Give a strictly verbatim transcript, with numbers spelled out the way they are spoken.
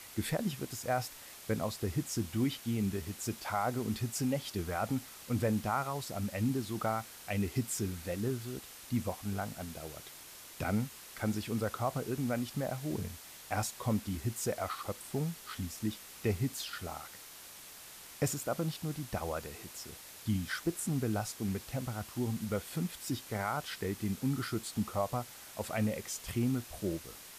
Gefährlich wird es erst, wenn aus der Hitze durchgehende Hitzetage und Hitzenächte werden und wenn daraus am Ende sogar eine Hitzewelle wird, die wochenlang andauert. Dann kann sich unser Körper irgendwann nicht mehr erholen. Erst kommt die Hitzeerschöpfung, schließlich der Hitzschlag. Es ist aber nicht nur die Dauer der Hitze. Die Spitzenbelastung mit Temperaturen über fünfzig Grad stellt den ungeschützten Körper auf eine extreme Probe.